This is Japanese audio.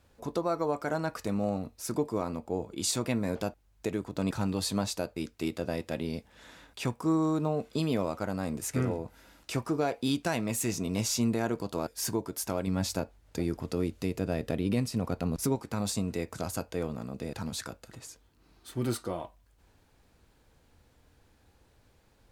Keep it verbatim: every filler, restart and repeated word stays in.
言葉がわからなくてもすごくあのこう一生懸命歌ってることに感動しましたって言っていただいたり、曲の意味はわからないんですけど、うん、曲が言いたいメッセージに熱心であることはすごく伝わりましたということを言っていただいたり、現地の方もすごく楽しんでくださったようなので楽しかったです。そうですか。